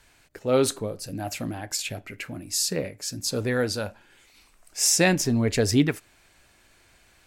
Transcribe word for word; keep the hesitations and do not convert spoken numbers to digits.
Close quotes. And that's from Acts chapter twenty-six. And so there is a sense in which, as he defines